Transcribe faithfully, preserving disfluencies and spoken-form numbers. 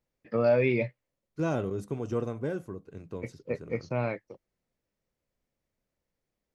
todavía. Claro, es como Jordan Belfort, entonces, Ex- pues e- en, Exacto.